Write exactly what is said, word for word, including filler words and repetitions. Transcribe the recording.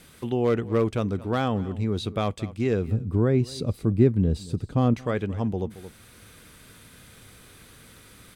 The Lord wrote on the ground when he was about to give grace of forgiveness to the contrite and humble of